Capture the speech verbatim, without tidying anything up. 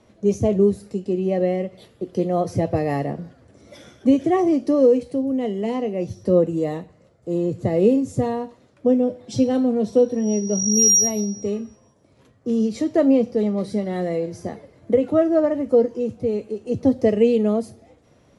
de esa luz que quería ver que no se apagara. Detrás de todo esto hubo una larga historia. Esta ENSA, bueno, llegamos nosotros en el dos mil veinte y yo también estoy emocionada, Elsa. Recuerdo haber recorrido este, estos terrenos